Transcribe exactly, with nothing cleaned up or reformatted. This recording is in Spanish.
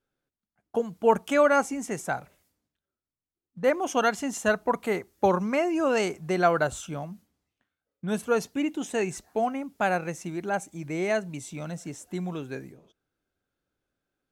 ¿Con por qué orar sin cesar? Debemos orar sin cesar porque por medio de, de la oración, nuestro espíritu se dispone para recibir las ideas, visiones y estímulos de Dios.